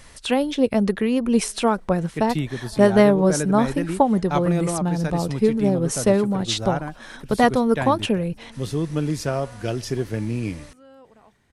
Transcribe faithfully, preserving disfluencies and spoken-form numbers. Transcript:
strangely and agreeably struck by the fact that there was nothing formidable in this man about whom there was so much talk, but that on the contrary,